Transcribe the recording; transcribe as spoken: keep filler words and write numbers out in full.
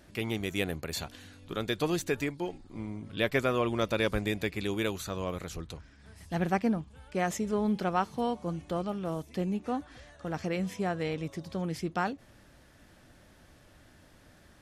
pequeña y mediana empresa. Durante todo este tiempo, ¿le ha quedado alguna tarea pendiente que le hubiera gustado haber resuelto? La verdad que no, que ha sido un trabajo con todos los técnicos, con la gerencia del Instituto Municipal.